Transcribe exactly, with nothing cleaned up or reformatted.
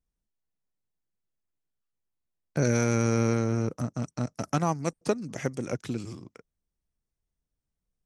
آه، آه، آه، آه، انا عامه بحب الاكل